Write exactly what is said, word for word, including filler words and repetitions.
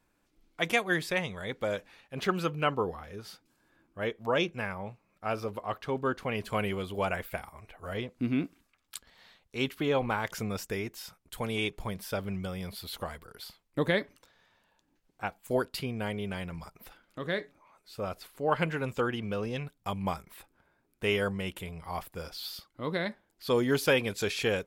I get what you're saying, right? But in terms of number-wise, right, right now, as of October twenty twenty was what I found, right? Mm-hmm. H B O Max in the States, twenty-eight point seven million subscribers. Okay. At fourteen ninety-nine a month. Okay. So that's four hundred thirty million a month they are making off this. Okay. So you're saying it's a shit.